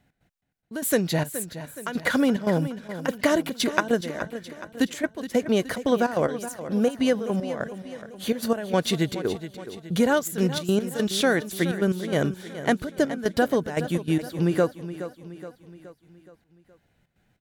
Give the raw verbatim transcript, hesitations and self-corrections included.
Listen, Jess, Listen, Jess I'm, Jess, coming, I'm home. coming home. I've got to get you out of there. The trip will take me a couple of hours, maybe a little more. Here's what I want you to do. Get out some jeans and shirts for you and Liam and put them in the duffel bag you use when we go.